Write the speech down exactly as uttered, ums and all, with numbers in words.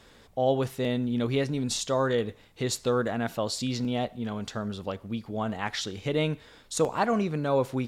all within, you know, he hasn't even started his third N F L season yet, you know, in terms of like week one actually hitting. So I don't even know if we